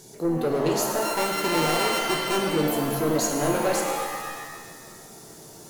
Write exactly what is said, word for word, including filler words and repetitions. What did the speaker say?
Punto de vista en general y cumplen funciones análogas